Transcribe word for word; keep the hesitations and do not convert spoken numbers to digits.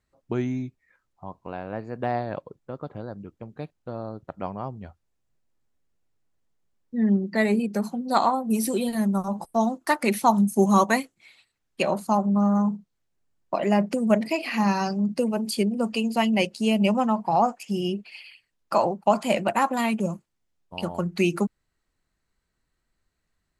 Shopee hoặc là Lazada tớ có thể làm được trong các ờ, tập đoàn đó không nhỉ? Ừ, cái đấy thì tớ không rõ, ví dụ như là nó có các cái phòng phù hợp ấy, kiểu phòng ờ, gọi là tư vấn khách hàng, tư vấn chiến lược kinh doanh này kia, nếu mà nó có thì cậu có thể vẫn apply được, kiểu Ồ, còn tùy công.